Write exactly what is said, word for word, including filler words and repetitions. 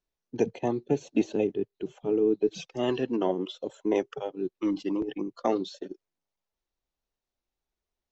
The campus decided to follow the standard norms of Nepal Engineering Council.